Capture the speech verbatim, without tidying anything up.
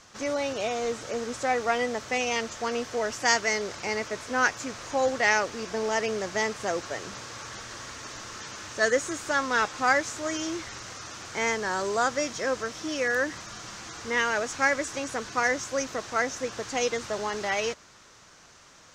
doing is, is we started running the fan twenty-four seven, and if it's not too cold out, we've been letting the vents open. So this is some uh, parsley and uh, lovage over here. Now I was harvesting some parsley for parsley potatoes the one day.